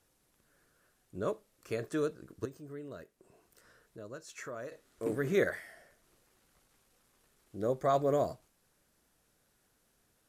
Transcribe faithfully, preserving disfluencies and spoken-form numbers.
Nope, can't do it. Blinking green light. Now let's try it over here. No problem at all.